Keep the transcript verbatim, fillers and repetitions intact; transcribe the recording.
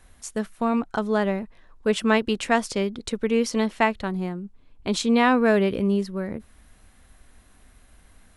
the form of letter which might be trusted to produce an effect on him, and she now wrote it in these words.